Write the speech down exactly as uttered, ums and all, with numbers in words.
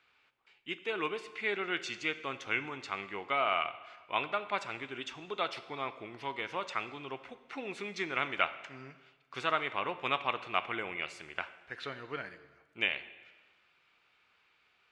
이때 로베스피에르를 지지했던 젊은 장교가 왕당파 장교들이 전부 다 죽고 난 공석에서 장군으로 폭풍 승진을 합니다. 음. 그 사람이 바로 보나파르트 나폴레옹이었습니다. 백선엽은 아니군요. 네.